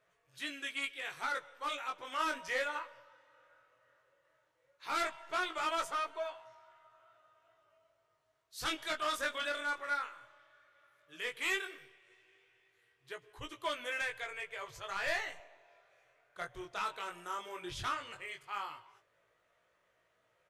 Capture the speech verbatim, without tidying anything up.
जिंदगी के हर पल अपमान झेला, हर पल बाबा साहब को संकटों से गुजरना पड़ा, लेकिन जब खुद को निर्णय करने के अवसर आए, कटुता का नामो निशान नहीं था।